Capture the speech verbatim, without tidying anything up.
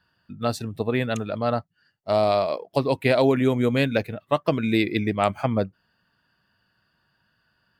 الناس المنتظرين أنا الأمانة آه قلت أوكي أول يوم يومين، لكن الرقم اللي اللي مع محمد